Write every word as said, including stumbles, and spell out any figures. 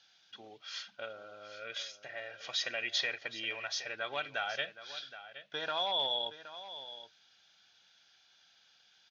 tu eh, ste, fossi alla ricerca di una serie da guardare, però